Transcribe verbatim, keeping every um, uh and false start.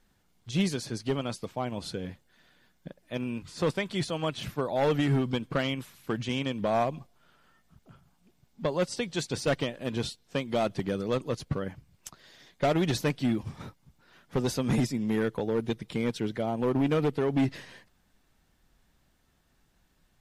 Jesus has given us the final say. And so thank you so much for all of you who have been praying for Gene and Bob. But let's take just a second and just thank God together. Let, let's pray. God, we just thank you for this amazing miracle, Lord, that the cancer is gone. Lord, we know that there will be